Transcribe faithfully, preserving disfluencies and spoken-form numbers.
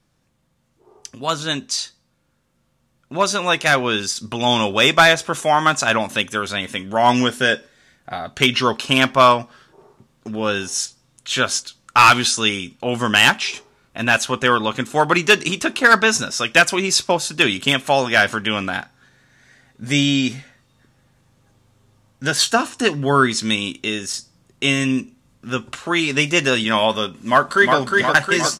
wasn't wasn't like I was blown away by his performance. I don't think there was anything wrong with it. Uh, Pedro Campo was just obviously overmatched, and that's what they were looking for. But he did he took care of business. Like, that's what he's supposed to do. You can't fault a guy for doing that. The the stuff that worries me is in the pre. They did the, you know all the Mark Kriegel. Mark Kriegel. Mark Kriegel.